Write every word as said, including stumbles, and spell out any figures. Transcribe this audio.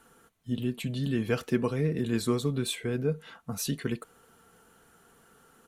Il étudie les vertébrés et les oiseaux de Suède, ainsi que les